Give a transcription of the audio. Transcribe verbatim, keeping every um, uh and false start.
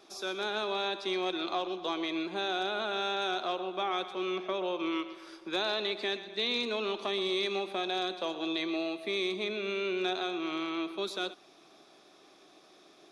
السماوات والأرض منها أربعة حرم ذلك الدين القيم فلا تظلموا فيهن أنفسكم